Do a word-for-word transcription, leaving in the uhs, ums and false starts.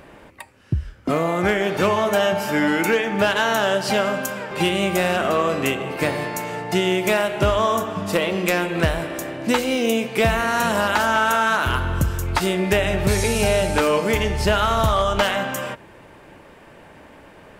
오늘도 난 술을 마셔 비가 오니까 네가 또 생각나니까 침대 위에 놓인 전화